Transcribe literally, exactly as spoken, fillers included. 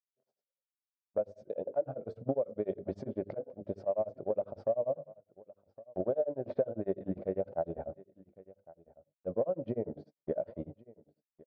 بس انهى الاسبوع ب- بسجل ثلاث انتصارات ولا خساره. وين الشغله اللي كيفت عليها؟ ليبرون جيمس يا اخي